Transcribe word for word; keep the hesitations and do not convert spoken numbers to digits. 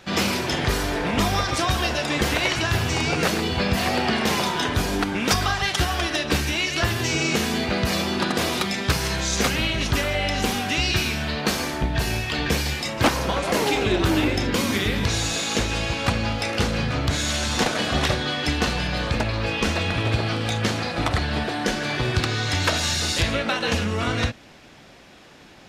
Everybody's running.